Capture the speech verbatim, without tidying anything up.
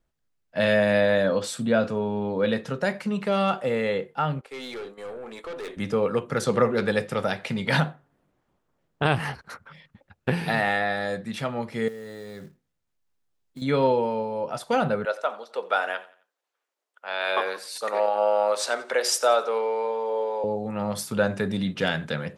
Eh, ho studiato elettrotecnica e anche io il mio unico debito l'ho preso proprio ad elettrotecnica. Ah. Eh, diciamo che io a scuola andavo in realtà molto bene. Eh, Ok. sono sempre stato uno studente diligente,